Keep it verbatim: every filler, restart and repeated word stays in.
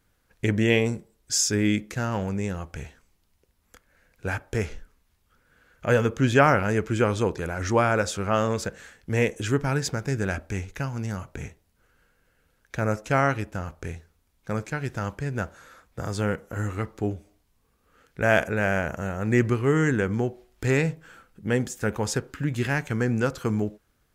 Eh bien, c'est quand on est en paix. La paix. Alors, il y en a plusieurs, hein? Il y a plusieurs autres. Il y a la joie, l'assurance. Mais je veux parler ce matin de la paix. Quand on est en paix. Quand notre cœur est en paix. Quand notre cœur est en paix dans, dans un, un repos. La, la, en hébreu, le mot paix, même c'est un concept plus grand que même notre mot.